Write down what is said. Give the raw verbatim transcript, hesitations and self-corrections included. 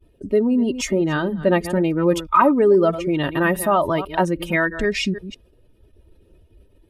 then we meet Trina, the next door neighbor, which I really love Trina. And I felt like as a character, she